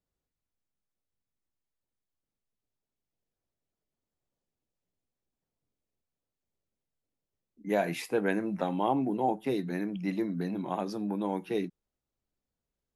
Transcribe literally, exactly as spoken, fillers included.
Ya işte benim damağım buna okey. Benim dilim, benim ağzım buna okey.